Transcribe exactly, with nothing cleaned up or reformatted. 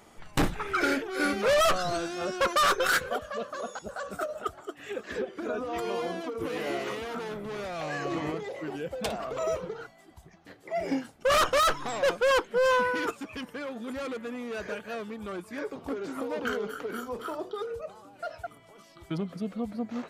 Ese feo Julián lo tenía atajado en mil novecientos, coche su madre. Empezó, empezó, empezó, empezó.